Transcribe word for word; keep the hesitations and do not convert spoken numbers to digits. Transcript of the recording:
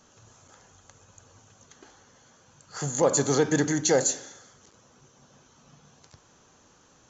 хватит уже переключать